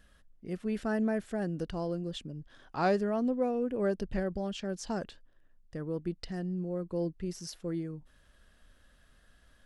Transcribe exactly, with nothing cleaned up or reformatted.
If we find my friend, the tall Englishman, either on the road or at the Père Blanchard's hut, there will be ten more gold pieces for you."